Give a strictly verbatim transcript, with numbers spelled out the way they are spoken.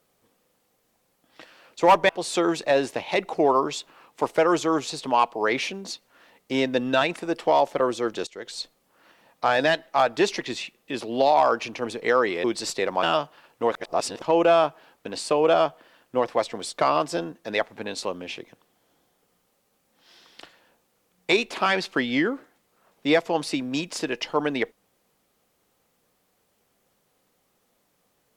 So our bank serves as the headquarters for Federal Reserve System operations in the ninth of the twelve Federal Reserve districts. Uh, and that uh, district is is large in terms of area. It includes the state of Montana, North Dakota, Minnesota, northwestern Wisconsin, and the Upper Peninsula of Michigan. Eight times per year, the F O M C meets to determine the